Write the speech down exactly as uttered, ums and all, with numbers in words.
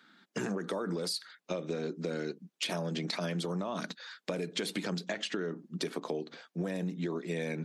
regardless of the, the challenging times or not. But it just becomes extra difficult when you're in